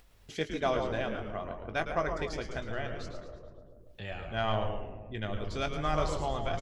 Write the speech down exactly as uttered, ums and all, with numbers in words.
fifty dollars a day on that product, but that product takes like ten grand to start. Yeah. Now, you know, so that's not a small investment.